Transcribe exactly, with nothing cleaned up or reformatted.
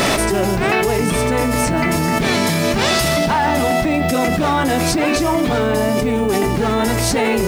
Wasting time. I don't think I'm gonna change your mind. You ain't gonna change